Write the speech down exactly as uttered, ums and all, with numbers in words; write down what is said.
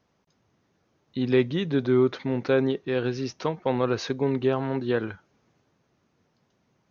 Il est guide de haute montagne et résistant pendant la Seconde Guerre mondiale.